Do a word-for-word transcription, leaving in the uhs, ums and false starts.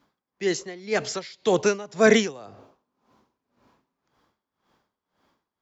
Песня Лепса, что ты натворила?